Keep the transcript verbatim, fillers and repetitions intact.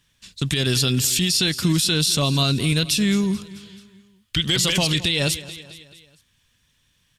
Så bliver det sådan fisse, kusse, sommeren enogtyve. Hvem, og så får vi D S.